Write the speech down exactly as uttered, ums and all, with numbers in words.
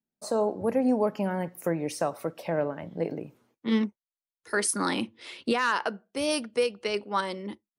So what are you working on like for yourself, for Caroline lately? Mm, personally. Yeah, a big, big, big one